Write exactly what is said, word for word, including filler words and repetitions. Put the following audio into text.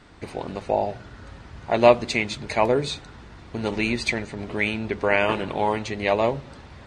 beautiful in the fall. I love the change in colors, when the leaves turn from green to brown and orange and yellow,